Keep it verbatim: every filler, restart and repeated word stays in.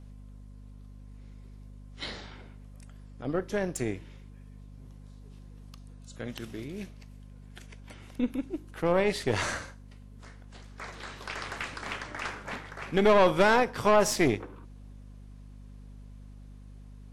Number twenty. It's going to be Croatia. Numéro vingt, Croatie.